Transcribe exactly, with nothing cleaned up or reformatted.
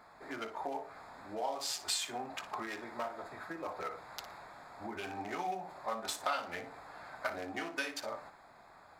If the core was assumed to create a magnetic field of the Earth, with a new understanding and a new data,